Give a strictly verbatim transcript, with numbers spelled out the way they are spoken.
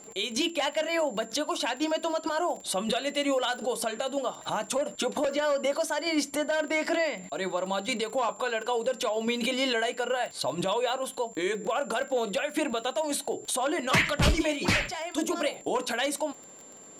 ए जी क्या कर रहे हो? बच्चे को शादी में तो मत मारो। समझा ले तेरी औलाद को, सल्टा दूंगा। हाँ छोड़, चुप हो जाओ। देखो सारे रिश्तेदार देख रहे हैं। अरे वर्मा जी देखो, आपका लड़का उधर चाउमीन के लिए लड़ाई कर रहा है। समझाओ यार उसको। एक बार घर पहुंच जाए फिर बताता हूँ इसको। साले नाक कटा दी मेरी। तू चुप रहे और छड़ा इसको।